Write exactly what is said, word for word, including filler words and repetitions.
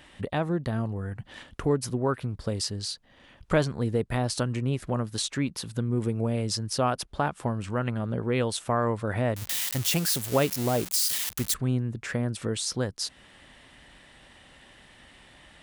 ever downward, towards the working places. Presently they passed underneath one of the streets of the moving ways and saw its platforms running on their rails far overhead, and chinks of white lights between the transverse slits.